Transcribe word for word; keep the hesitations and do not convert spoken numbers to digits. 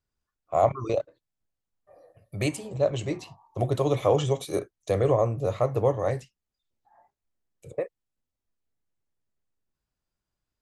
عملوا ايه؟ بيتي؟ لا مش بيتي، انت ممكن تاخد الحواوشي تروح ت- تعمله عند حد بره عادي. أنت فاهم؟